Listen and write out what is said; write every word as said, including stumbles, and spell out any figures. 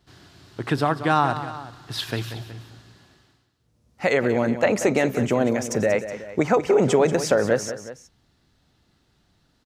Because our God is faithful. Hey everyone, thanks again for joining us today. We hope you enjoyed the service.